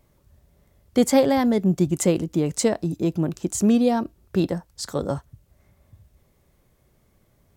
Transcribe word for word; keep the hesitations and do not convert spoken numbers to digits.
Det taler jeg med den digitale direktør i Egmont Kids Media om, Peter Schrøder.